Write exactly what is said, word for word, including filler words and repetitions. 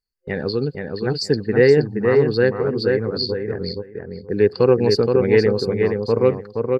يعني أظن يعني أظن نفس البداية هم عملوا زيك وقالوا زينا بالضبط يعني، اللي يتخرّج مثلًا في مجالي مثلًا لو اتخرّج